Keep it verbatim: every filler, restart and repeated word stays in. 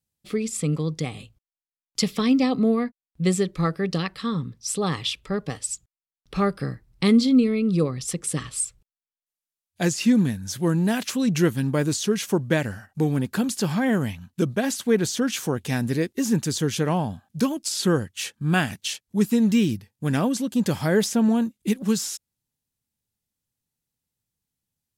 every single day. To find out more, visit parker.com slash purpose. Parker, engineering your success. As humans, we're naturally driven by the search for better. But when it comes to hiring, the best way to search for a candidate isn't to search at all. Don't search, match with Indeed. When I was looking to hire someone, it was